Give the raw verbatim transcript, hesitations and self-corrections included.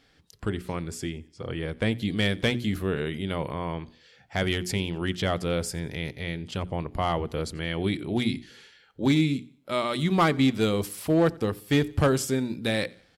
it's pretty fun to see. So yeah, thank you, man. Thank you for, you know, um, having your team reach out to us and, and, and jump on the pod with us, man. We, we, we, uh, you might be the fourth or fifth person that